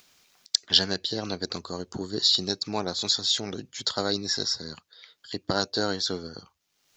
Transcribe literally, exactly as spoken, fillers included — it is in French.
Jamais Pierre n'avait encore éprouvé si nettement la sensation du travail nécessaire, réparateur et sauveur.